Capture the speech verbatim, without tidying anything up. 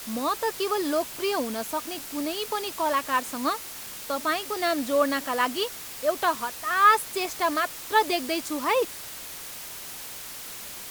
म त केवल लोकप्रिय हुन सक्ने कुनै पनि कलाकारसँग तपाईँको नाम जोड्नका लागि एउटा हतास चेष्टा मात्र देख्दैछु है।